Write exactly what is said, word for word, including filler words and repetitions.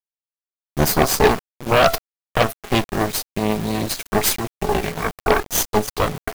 This was a lot of papers being used for circulating reports as done by